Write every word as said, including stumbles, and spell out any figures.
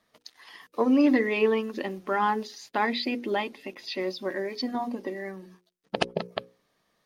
Only the railings and bronze, star-shaped light fixtures were original to the room.